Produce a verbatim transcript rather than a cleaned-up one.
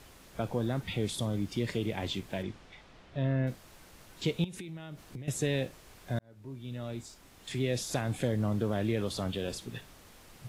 و کلا پرسونالیتی خیلی عجیب غریب که این فیلم هم مثل بوگی نایتس توی سان فرناندو ولی لس آنجلس بوده.